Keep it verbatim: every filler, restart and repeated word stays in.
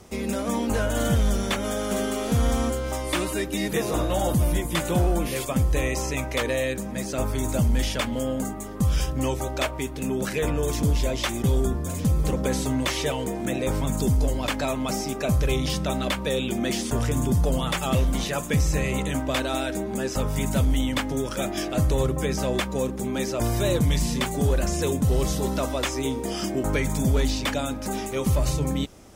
E não dá. Desde o novo vinte e dois levantei sem querer, mas a vida me chamou. Novo capítulo, o relógio já girou. Tropeço no chão, me levanto com a calma. Cicatriz está na pele, mas sorrindo com a alma. Já pensei em parar, mas a vida me empurra. A dor pesa o corpo, mas a fé me segura. Seu bolso tá vazio, o peito é gigante. Eu faço minha